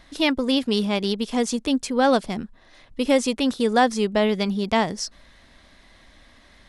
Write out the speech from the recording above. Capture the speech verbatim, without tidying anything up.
You can't believe me, Hetty, because you think too well of him. Because you think he loves you better than he does.